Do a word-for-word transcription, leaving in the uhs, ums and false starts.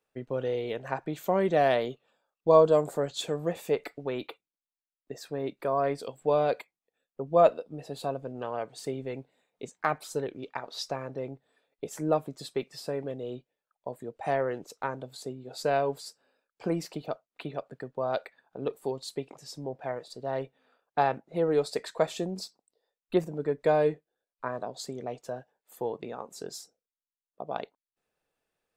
everybody, and happy Friday. Well done for a terrific week this week, guys, of work. The work that Miss O'Sullivan and I are receiving is absolutely outstanding. It's lovely to speak to so many of your parents and obviously yourselves. Please keep up keep up the good work. I look forward to speaking to some more parents today. Um, here are your six questions. Give them a good go, and I'll see you later for the answers. Bye bye.